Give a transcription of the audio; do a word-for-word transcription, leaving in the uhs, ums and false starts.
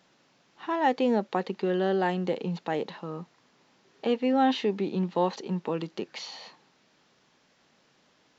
highlighting A particular line that inspired her: everyone should be involved in politics.